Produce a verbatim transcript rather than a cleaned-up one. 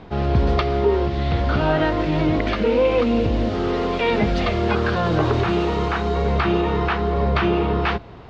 Caught up in a dream, in a technicolor.